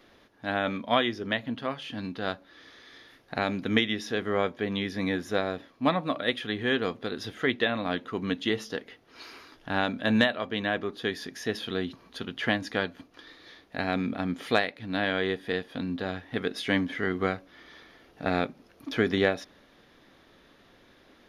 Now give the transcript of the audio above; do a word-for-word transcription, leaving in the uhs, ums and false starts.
Um, I use a Macintosh, and uh, um, the media server I've been using is uh, one I've not actually heard of, but it's a free download called Majestic. Um, and that I've been able to successfully sort of transcode um, um, FLAC and A I F F and uh, have it stream through uh, uh, through the uh,